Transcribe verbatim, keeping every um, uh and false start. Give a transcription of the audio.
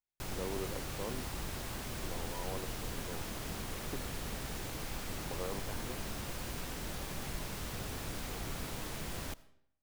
زود الأجسام لو هو نفس النظام مغيره في حاجة.